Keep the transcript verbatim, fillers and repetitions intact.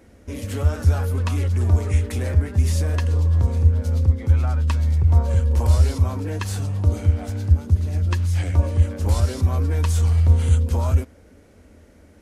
These drugs I forget the way clarity settle. Forget a lot of things. Part of my mental. Part of my mental. Part of